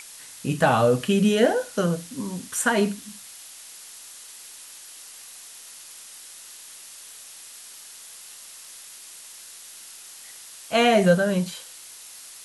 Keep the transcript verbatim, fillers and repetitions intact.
e tal. Eu queria uh, sair. É, exatamente.